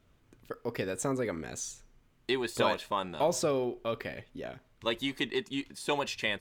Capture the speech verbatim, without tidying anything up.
For, okay, that sounds like a mess. It was so but much fun, though. Also, okay, yeah. Like, you could... It, you, so much chance